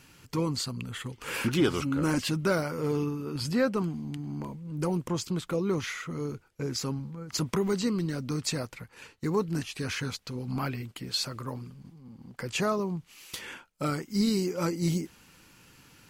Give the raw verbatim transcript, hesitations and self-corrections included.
Это он сам нашел. Дедушка. Значит, да, с дедом, да он просто мне сказал: Лёш, сам, сопроводи меня до театра. И вот, значит, я шествовал маленький с огромным Качаловым. И, и